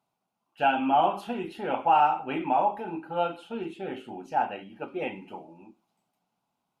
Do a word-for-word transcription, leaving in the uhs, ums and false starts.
斩毛翠雀花为毛茛科翠雀属下的一个变种。